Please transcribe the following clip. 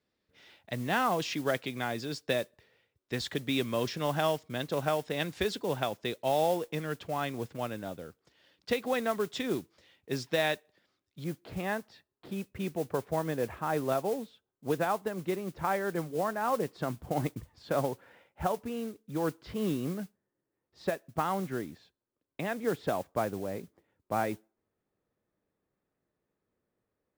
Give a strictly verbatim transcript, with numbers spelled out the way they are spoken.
And now she recognizes that this could be emotional health, mental health, and physical health. They all intertwine with one another. Takeaway number two is that you can't keep people performing at high levels without them getting tired and worn out at some point. So helping your team set boundaries, and yourself, by the way, by